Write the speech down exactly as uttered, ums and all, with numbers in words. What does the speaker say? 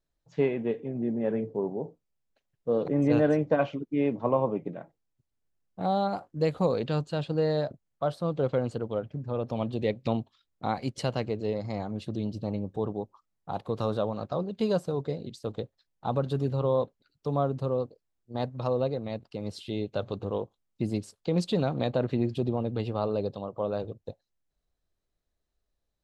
আছে যে ইঞ্জিনিয়ারিং করব, তো আচ্ছা আচ্ছা ইঞ্জিনিয়ারিংটা আসলে কি ভালো হবে কিনা? আহ দেখো, এটা হচ্ছে আসলে পার্সোনাল প্রেফারেন্সের উপর আর কি। ধরো তোমার যদি একদম আহ, ইচ্ছা থাকে যে হ্যাঁ আমি শুধু ইঞ্জিনিয়ারিং এ পড়বো আর কোথাও যাব না, তাহলে ঠিক আছে, ওকে, ইটস ওকে। আবার যদি ধরো তোমার ধরো ম্যাথ ভালো লাগে, ম্যাথ কেমিস্ট্রি, তারপর ধরো ফিজিক্স, কেমিস্ট্রি না ম্যাথ আর ফিজিক্স যদি অনেক বেশি ভালো লাগে তোমার পড়ালেখা করতে,